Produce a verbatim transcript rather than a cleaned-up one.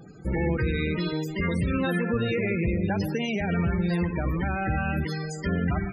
Ore, osinga tuguri, nafse yarman nem kamar.